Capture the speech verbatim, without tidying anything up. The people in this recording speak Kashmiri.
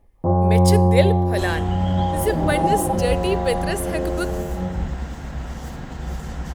مےٚ چھ دل پھۄلان ز پننس ڈرٹی پترس ہیکہٕ بہٕ